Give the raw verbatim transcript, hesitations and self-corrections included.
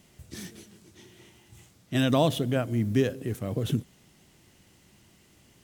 And it also got me bit if I wasn't